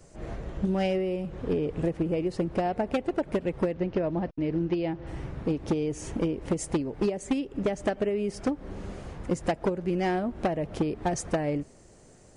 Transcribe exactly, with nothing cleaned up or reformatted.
nueve eh, refrigerios en cada paquete, porque recuerden que vamos a tener un día eh, que es eh, festivo. Y así ya está previsto, está coordinado para que hasta el